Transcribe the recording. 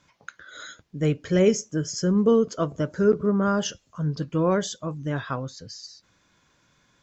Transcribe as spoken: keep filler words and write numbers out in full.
They placed the symbols of their pilgrimage on the doors of their houses.